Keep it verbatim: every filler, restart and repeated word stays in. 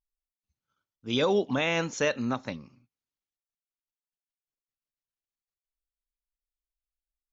The old man said nothing.